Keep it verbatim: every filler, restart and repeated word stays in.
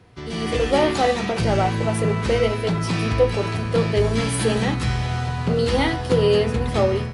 Y se los voy a dejar en la parte de abajo. Va a ser un P D F chiquito, cortito, de una escena mía que es mi favorita.